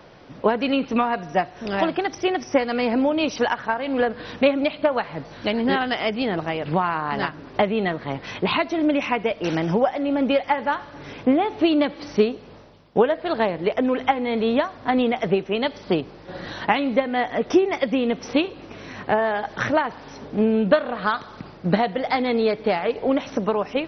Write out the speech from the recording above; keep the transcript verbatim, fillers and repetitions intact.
وهذه اللي نسمعوها بزاف. نقول لك نفسي نفسي انا ما يهمونيش الاخرين ولا ما يهمني حتى واحد، يعني هنا رانا اذينا الغير. فوالا نعم. اذينا الغير. الحاجه المليحه دائما هو اني ما ندير اذى لا في نفسي ولا في الغير، لانه الانانيه اني ناذي في نفسي. عندما كي ناذي نفسي آه خلاص نضرها بها بالانانيه تاعي ونحسب روحي